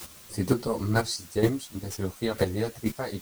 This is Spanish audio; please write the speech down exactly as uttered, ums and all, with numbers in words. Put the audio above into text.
Instituto Mercy James de Cirugía Pediátrica y